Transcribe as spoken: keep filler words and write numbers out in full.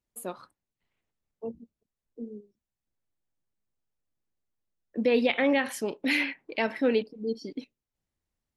sort. Ben, il y a un garçon et après on est toutes des filles.